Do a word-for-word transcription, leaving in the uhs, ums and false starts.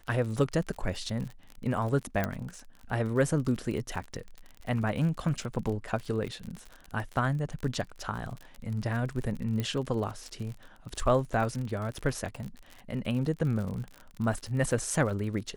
I have looked at the question in all its bearings, I have resolutely attacked it, and by incontrovertible calculations, I find that a projectile endowed with an initial velocity of twelve thousand yards per second and aimed at the moon must necessarily reach